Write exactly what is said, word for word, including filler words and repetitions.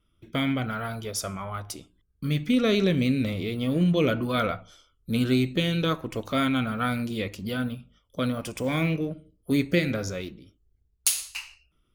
pamba na rangi ya samawati. Mipira ile minne yenye umbo la duara niliipenda kutokana na rangi ya kijani, kwani watoto wangu huipenda zaidi.